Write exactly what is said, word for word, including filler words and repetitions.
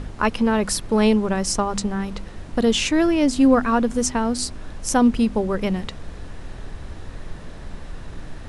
I cannot explain what I saw tonight, but as surely as you were out of this house, some people were in it.